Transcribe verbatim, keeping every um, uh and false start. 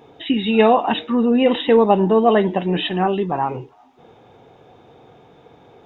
decisió es produí el seu abandó de la Internacional Liberal.